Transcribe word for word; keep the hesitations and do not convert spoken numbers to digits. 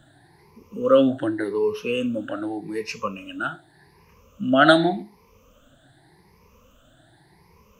உறவு பண்ணுறதோ சுயன்பம் பண்ணவோ முயற்சி பண்ணிங்கன்னா மனமும்